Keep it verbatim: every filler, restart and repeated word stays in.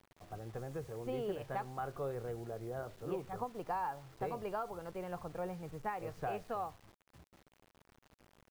Aparentemente, según sí, dicen, está, está en un marco de irregularidad absoluta. Y está complicado, está sí. complicado porque no tienen los controles necesarios. Exacto. Eso